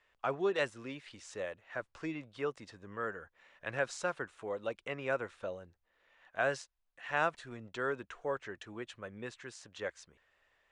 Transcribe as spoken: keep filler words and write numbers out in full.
I would, as lief, he said, have pleaded guilty to the murder, and have suffered for it like any other felon, as have to endure the torture to which my mistress subjects me.